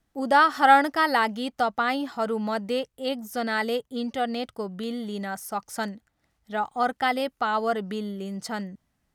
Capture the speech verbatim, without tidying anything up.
उदाहरणका लागि तपाईँहरूमध्ये एकजनाले इन्टरनेटको बिल लिन सक्छन् र अर्काले पावर बिल लिन्छन्।